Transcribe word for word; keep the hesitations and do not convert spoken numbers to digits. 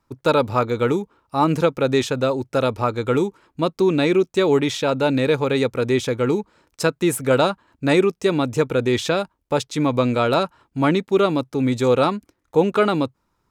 ಉತ್ತರ ಭಾಗಗಳು, ಆಂಧ್ರ ಪ್ರದೇಶದ ಉತ್ತರ ಭಾಗಗಳು ಮತ್ತು ನೈಋತ್ಯ ಒಡಿಶಾದ ನೆರೆಹೊರೆಯ ಪ್ರದೇಶಗಳು, ಛತ್ತೀಸ್ಗಢ, ನೈಋತ್ಯ ಮಧ್ಯಪ್ರದೇಶ, ಪಶ್ಚಿಮ ಬಂಗಾಳ, ಮಣಿಪುರ ಮತ್ತು ಮಿಜೋರಾಂ, ಕೊಂಕಣ ಮತ್ತು